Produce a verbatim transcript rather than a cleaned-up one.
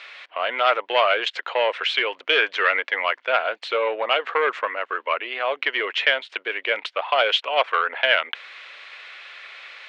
I'm not obliged to call for sealed bids or anything like that, so when I've heard from everybody, I'll give you a chance to bid against the highest offer in hand.